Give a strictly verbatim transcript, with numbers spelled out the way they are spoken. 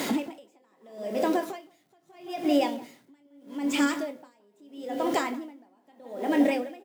ให้พระเอกฉลาดเลยไม่ต้องค่อยๆค่อยๆเรียบเรียงมันมันช้าเกินไปทีวีเราต้องการที่มันแบบว่ากระโดดแล้วมันเร็วแล้ว